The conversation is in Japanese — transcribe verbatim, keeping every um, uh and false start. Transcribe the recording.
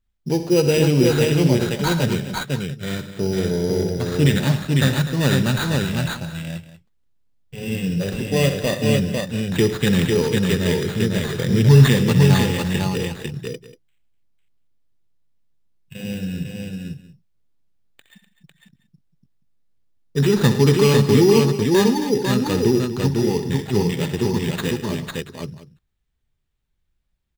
僕は大丈夫ですけども、確かに、確かに、えっと、不利な、不利な人はいましたね。うん、そこはやっぱ、気をつけないといけないですね。日本人は狙われやすいんで。うん。ジョーさん、これからヨーロッパを、なんかどう、なんかどう、興味があって、どうやりたいとかあるんですか？